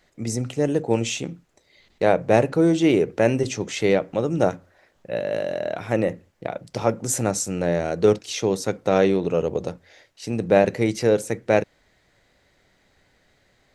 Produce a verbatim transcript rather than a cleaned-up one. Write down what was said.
Bizimkilerle konuşayım. Ya Berkay Hoca'yı ben de çok şey yapmadım da eee, hani ya haklısın aslında ya. Dört kişi olsak daha iyi olur arabada. Şimdi Berkay'ı çağırsak